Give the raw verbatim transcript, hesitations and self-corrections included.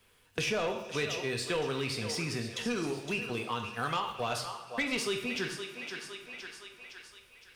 The show, which is still releasing season two weekly on Paramount Plus, previously featured